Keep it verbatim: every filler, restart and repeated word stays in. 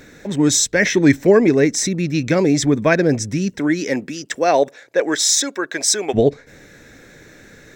was specially formulate C B D gummies with vitamins D three and B twelve that were super consumable.